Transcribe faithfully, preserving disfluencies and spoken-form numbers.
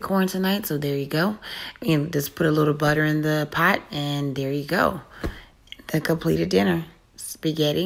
corn tonight, so there you go. And just put a little butter in the pot, and there you go. The completed dinner. Spaghetti.